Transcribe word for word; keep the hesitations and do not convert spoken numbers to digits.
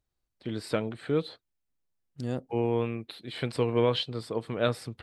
die Liste angeführt. Ja. Und ich finde es auch überraschend, dass auf dem ersten